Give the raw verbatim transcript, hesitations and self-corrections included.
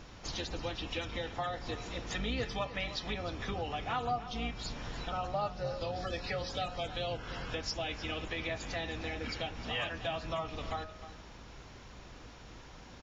It's just a bunch of junkyard parts. It's, it, to me, it's what makes wheeling cool. Like, I love Jeeps, and I love the, the over-the-kill stuff I build that's like, you know, the big S ten in there that's got one hundred thousand dollars worth of parts.